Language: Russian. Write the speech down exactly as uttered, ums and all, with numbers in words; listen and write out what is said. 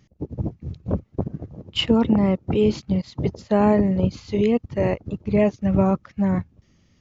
черная песня специальный света и грязного окна